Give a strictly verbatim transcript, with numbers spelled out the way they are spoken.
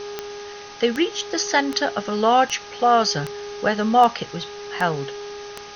They reached the centre of a large plaza where the market was held.